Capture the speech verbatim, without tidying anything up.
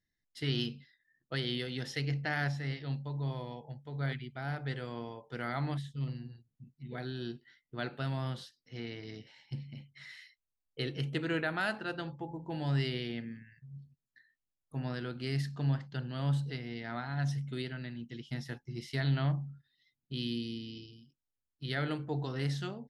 Sí, oye, yo, yo sé que estás eh, un poco, un poco agripada, pero, pero hagamos un, igual, igual podemos, eh, el- este programa trata un poco como de, mm, como de lo que es como estos nuevos eh, avances que hubieron en inteligencia artificial, ¿no? Y, y habla un poco de eso,